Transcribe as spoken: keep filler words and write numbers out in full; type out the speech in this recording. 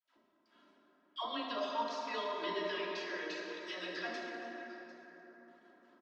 Only the Hawkesville Mennonite Church and the Country Club.